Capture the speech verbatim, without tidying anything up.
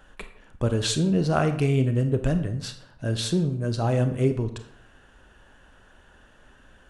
But as soon as I gain an independence, as soon as I am able to